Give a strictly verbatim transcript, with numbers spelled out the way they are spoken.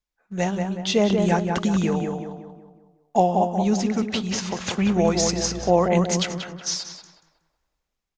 Vangeliya Trio, or musical piece for three voices or instruments.